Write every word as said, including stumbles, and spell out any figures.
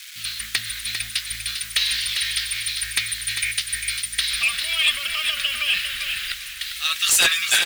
Acum ai libertatea T V. Atât să